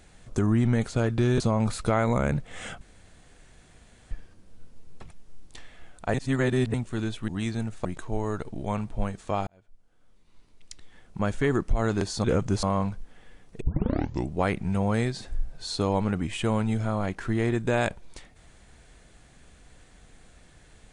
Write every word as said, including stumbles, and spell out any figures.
the remix I did, song Skyline. I iterated for this reason for record one point five. My favorite part of this song, of the song is the white noise, so I'm going to be showing you how I created that.